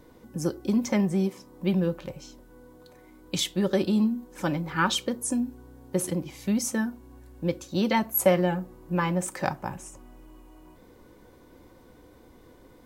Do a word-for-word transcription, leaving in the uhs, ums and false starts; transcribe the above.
so intensiv wie möglich. Ich spüre ihn von den Haarspitzen bis in die Füße mit jeder Zelle meines Körpers.